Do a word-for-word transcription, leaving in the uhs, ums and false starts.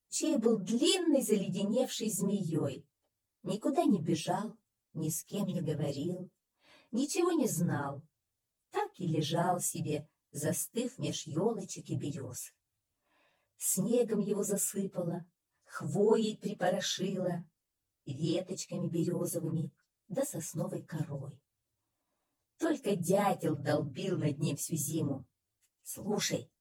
чей был длинной заледеневшей змеей. Никуда не бежал, ни с кем не говорил, ничего не знал. Так и лежал себе, застыв меж елочек и берез. Снегом его засыпало, хвоей припорошило, веточками березовыми да сосновой корой. Только дятел долбил над ним всю зиму. «Слушай,